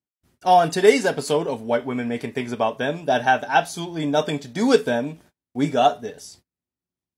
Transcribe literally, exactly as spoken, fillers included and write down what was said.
On today's episode of White Women Making Things About Them that have absolutely nothing to do with them, we got this.